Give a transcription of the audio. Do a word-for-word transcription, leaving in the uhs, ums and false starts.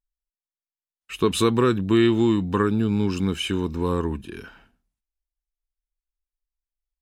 Чтобы собрать боевую броню, нужно всего два орудия.